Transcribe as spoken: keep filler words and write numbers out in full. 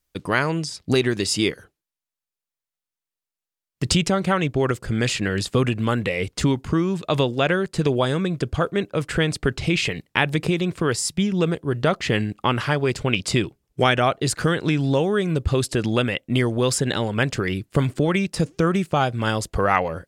the grounds later this year. The Teton County Board of Commissioners voted Monday to approve of a letter to the Wyoming Department of Transportation advocating for a speed limit reduction on Highway twenty-two. W I D O T is currently lowering the posted limit near Wilson Elementary from forty to thirty-five miles per hour